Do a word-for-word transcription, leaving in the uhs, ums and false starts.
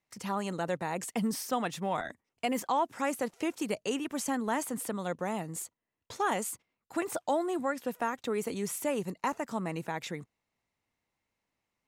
Italian leather bags, and so much more. And is all priced at fifty to eighty percent less than similar brands. Plus, Quince only works with factories that use safe and ethical manufacturing.